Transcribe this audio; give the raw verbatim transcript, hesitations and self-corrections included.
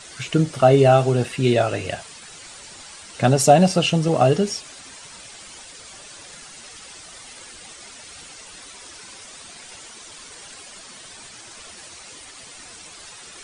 bestimmt drei Jahre oder vier Jahre her. Kann es sein, dass das schon so alt ist?